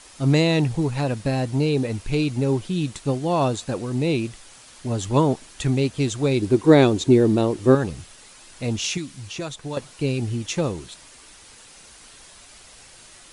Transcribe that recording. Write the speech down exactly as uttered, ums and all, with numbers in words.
A man who had a bad name and paid no heed to the laws that were made was wont to make his way to the grounds near Mount Vernon and shoot just what game he chose.